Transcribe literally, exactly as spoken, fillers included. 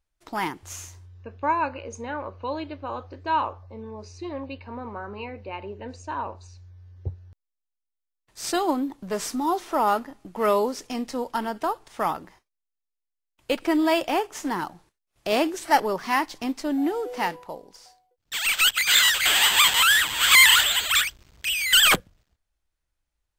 Plants. The frog is now a fully developed adult and will soon become a mommy or daddy themselves. Soon, the small frog grows into an adult frog. It can lay eggs now, eggs that will hatch into new tadpoles.